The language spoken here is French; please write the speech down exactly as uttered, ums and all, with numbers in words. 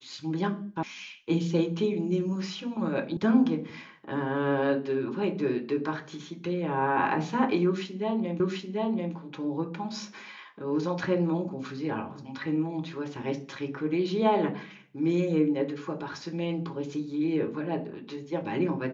Sont bien. Et ça a été une émotion, heu, dingue, heu, de ouais, de de participer à à ça et au final même au final, même quand on repense aux entraînements qu'on faisait, alors aux entraînements, tu vois, ça reste très collégial, mais une à deux fois par semaine pour essayer, heu, voilà, de de se dire: «Bah, allez, on va